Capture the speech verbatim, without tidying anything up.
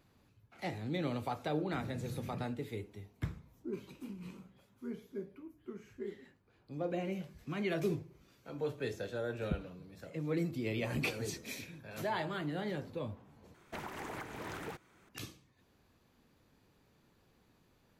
Eh, almeno ne ho fatta una senza che so fa tante fette. Questo, questo è tutto scemo. Va bene, mangiala tu. È un po' spessa, c'ha ragione il nonno, mi sa. E volentieri anche. Eh, Dai, mangia, mangiala tu.